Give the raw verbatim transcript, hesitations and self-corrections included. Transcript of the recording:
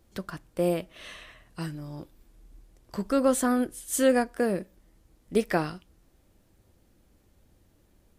とかってあの国語算数学理科